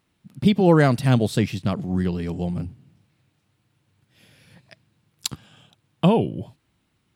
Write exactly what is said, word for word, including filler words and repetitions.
people around town will say she's not really a woman. Oh.